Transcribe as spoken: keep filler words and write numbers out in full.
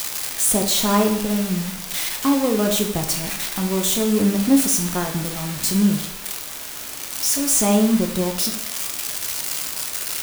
said Shy and Blaine. I will lodge you better, and will show you a magnificent garden belonging to me. So saying, the door